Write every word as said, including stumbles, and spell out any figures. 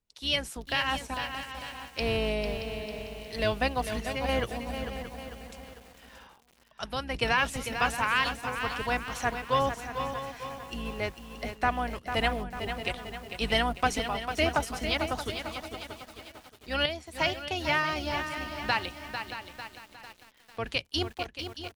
aquí en su casa. Eh, les vengo a ofrecer un, dónde quedarse si pasa algo, porque pueden pasar cosas. Y le, estamos en, tenemos un búnker y tenemos espacio para usted, para su señora y para su hijo. Y uno le dice, ¿sabes qué? Ya, ya, dale, dale. Porque es importante